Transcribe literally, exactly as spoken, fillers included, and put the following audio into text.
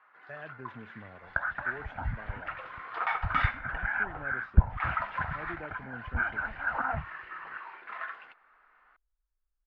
Bad business model, forced buyout. Actually medicine, high deductible insurance.